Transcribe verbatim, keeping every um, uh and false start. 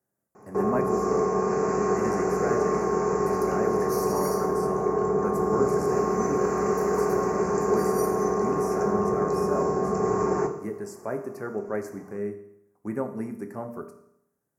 And then Michael wrote, "It is a tragedy to die with a song for a song. What's worse is that we are voices. We silence ourselves. Yet despite the terrible price we pay, we don't leave the comfort.